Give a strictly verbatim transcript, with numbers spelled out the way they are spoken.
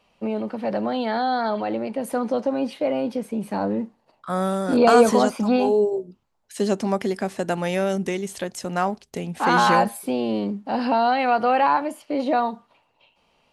no café da manhã, uma alimentação totalmente diferente, assim, sabe? Ah, E aí ah, eu você já consegui. tomou, você já tomou aquele café da manhã deles tradicional que tem Ah, feijão? sim. Aham, eu adorava esse feijão.